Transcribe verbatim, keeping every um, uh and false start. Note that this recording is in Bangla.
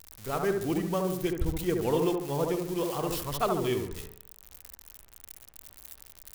গ্রামের গরিব মানুষদের ঠকিয়ে বড়লোক মহাজনগুলো আরো শাঁসালো হয়ে ওঠে।